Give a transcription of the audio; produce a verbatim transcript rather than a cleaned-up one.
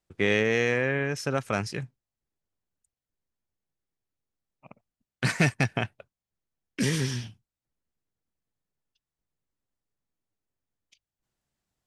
¿Qué será Francia?